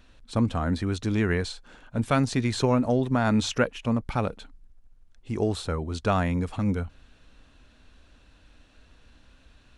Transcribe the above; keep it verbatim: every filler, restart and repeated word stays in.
Sometimes he was delirious, and fancied he saw an old man stretched on a pallet. He also was dying of hunger.